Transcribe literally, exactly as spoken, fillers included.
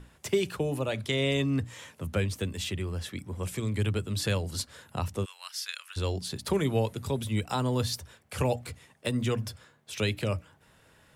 take over again. They've bounced into Sherrill this week. Well, they're feeling good about themselves after the last set of results. It's Tony Watt, the club's new analyst. Croc injured, striker